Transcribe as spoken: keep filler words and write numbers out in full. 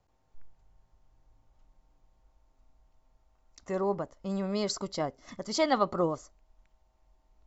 ты робот и не умеешь скучать отвечай на вопрос